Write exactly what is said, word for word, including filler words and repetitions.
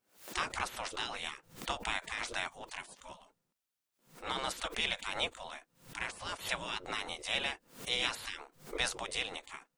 Так рассуждал я, топая каждое утро в школу. Но наступили каникулы, прошла всего одна неделя, и я сам, без будильника,